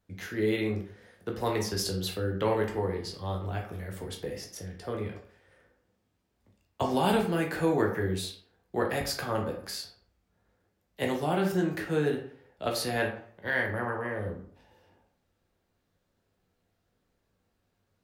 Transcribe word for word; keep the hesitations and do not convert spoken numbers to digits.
creating the plumbing systems for dormitories on Lackland Air Force Base in San Antonio. A lot of my coworkers were ex-convicts, and a lot of them could have said,